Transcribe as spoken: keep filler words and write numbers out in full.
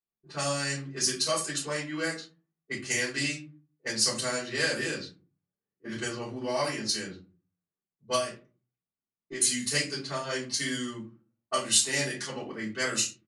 time. Is it tough to explain U X? It can be. And sometimes, yeah, it is. It depends on who the audience is. But if you take the time to understand it, come up with a better